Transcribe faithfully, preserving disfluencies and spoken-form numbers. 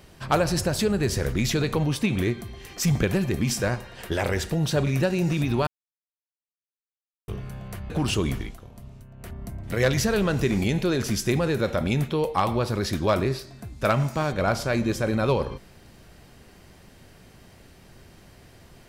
a las estaciones de servicio de combustible, sin perder de vista la responsabilidad individual del recurso hídrico. Realizar el mantenimiento del sistema de tratamiento aguas residuales, trampa, grasa y desarenador.